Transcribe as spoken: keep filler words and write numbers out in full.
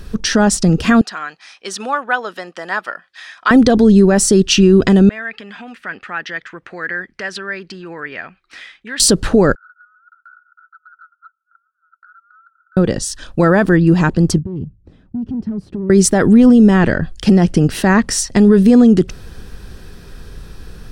trust and count on is more relevant than ever. I'm W S H U and American Homefront Project reporter Desiree Diorio. Your support notice wherever you happen to be. We can tell stories that really matter, connecting facts and revealing the truth